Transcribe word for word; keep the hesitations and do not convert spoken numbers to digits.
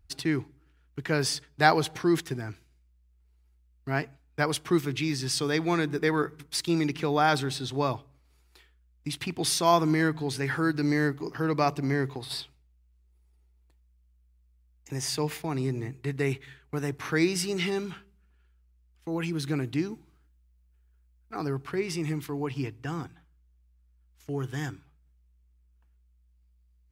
too, because that was proof to them, right? That was proof of Jesus. So they wanted that they were scheming to kill Lazarus as well. These people saw the miracles. They heard the miracle, heard about the miracles. And it's so funny, isn't it? Did they were they praising him for what he was going to do? No, they were praising him for what he had done for them.